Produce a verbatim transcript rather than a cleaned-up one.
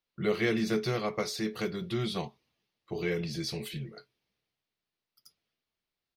Le réalisateur a passé près de deux ans pour réaliser son film.